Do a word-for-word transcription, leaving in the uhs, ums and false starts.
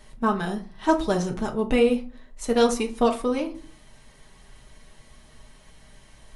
Mamma, how pleasant that will be, said Elsie thoughtfully.